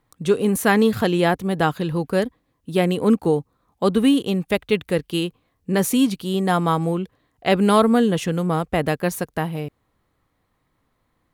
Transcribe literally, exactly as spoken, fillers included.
جو انسانی خلیات میں داخل ہوکر یعنی ان کو عضوی انفیکٹڈ کرکے نسیج کی نامعمول ایب نارمل نشو و نما پیدا کر سکتا ہے ۔